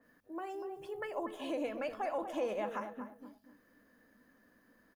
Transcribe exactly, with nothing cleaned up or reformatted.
ไม่พี่ไม่โอเคไม่ค่อยโอเคอะค่ะ